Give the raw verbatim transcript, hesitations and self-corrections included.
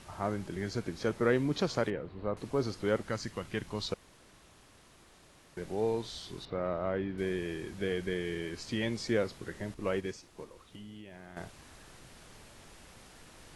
Ajá, de inteligencia artificial, pero hay muchas áreas, o sea, tú puedes estudiar casi cualquier cosa. De voz, o sea, hay de, de, de ciencias, por ejemplo, hay de psicología,